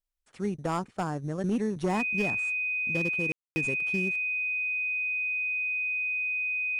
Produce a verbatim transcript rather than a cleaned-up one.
three point five millimeter jack yes. Dedicated Isaac Keith.